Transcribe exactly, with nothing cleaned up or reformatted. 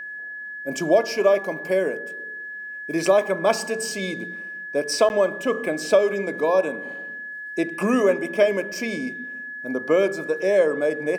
And to what should I compare it? It is like a mustard seed that someone took and sowed in the garden. It grew and became a tree, and the birds of the air made nests